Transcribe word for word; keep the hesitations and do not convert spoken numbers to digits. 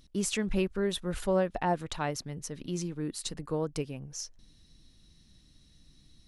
Eastern papers were full of advertisements of easy routes to the gold diggings.